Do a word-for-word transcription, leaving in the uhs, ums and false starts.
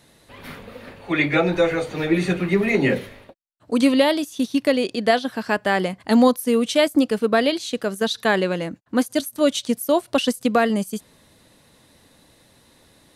Хулиганы даже остановились от удивления. Удивлялись, хихикали и даже хохотали. Эмоции участников и болельщиков зашкаливали. Мастерство чтецов по шестибалльной системе